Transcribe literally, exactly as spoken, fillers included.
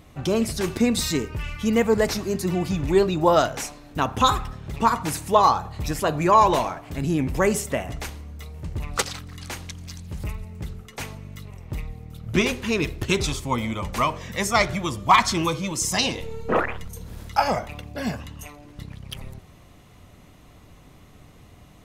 Gangster pimp shit. He never let you into who he really was. Now Pac, Pac was flawed, just like we all are, and he embraced that. Big painted pictures for you though, bro. It's like you was watching what he was saying. Ah, damn.